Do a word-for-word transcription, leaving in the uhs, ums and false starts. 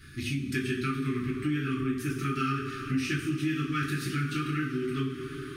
Dici, intercettato soprattutto io della polizia stradale, riuscì a fuggire dopo essersi lanciato nel vuoto.